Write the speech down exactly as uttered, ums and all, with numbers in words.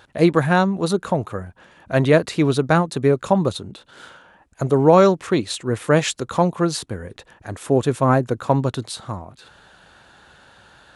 Abraham was a conqueror, and yet he was about to be a combatant, and the royal priest refreshed the conqueror's spirit and fortified the combatant's heart.